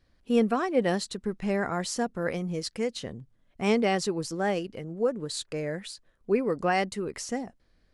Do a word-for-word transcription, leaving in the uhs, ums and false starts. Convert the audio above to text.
He invited us to prepare our supper in his kitchen, and as it was late and wood was scarce, we were glad to accept.